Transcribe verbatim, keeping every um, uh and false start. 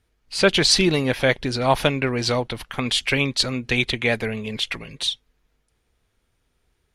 Such a ceiling effect is often the result of constraints on data-gathering instruments.